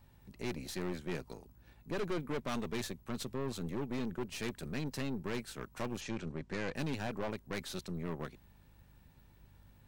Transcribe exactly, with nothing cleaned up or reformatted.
eighty series vehicle. Get a good grip on the basic principles and you'll be in good shape to maintain brakes or troubleshoot and repair any hydraulic brake system you're working.